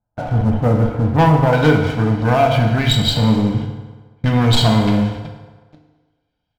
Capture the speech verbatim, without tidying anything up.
The world I live for a variety of reasons, some of them humorous, some of them